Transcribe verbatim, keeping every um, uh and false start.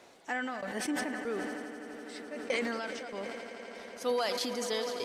I don't know. That seems kind of rude. She could get in a lot of trouble. For what? She deserves it.